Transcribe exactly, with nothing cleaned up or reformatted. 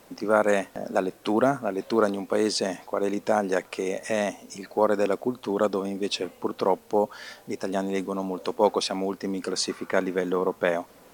Coltivare la lettura, la lettura in un paese quale l'Italia, che è il cuore della cultura, dove invece purtroppo gli italiani leggono molto poco, siamo ultimi in classifica a livello europeo.